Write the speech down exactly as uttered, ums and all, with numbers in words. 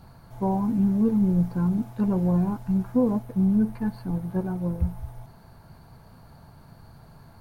Born in Wilmington, Delaware and grew up in New Castle, Delaware.